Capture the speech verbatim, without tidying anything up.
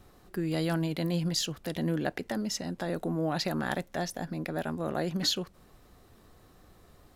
Kyllä jo niiden ihmissuhteiden ylläpitämiseen tai joku muu asia määrittää sitä, minkä verran voi olla ihmissuhteita.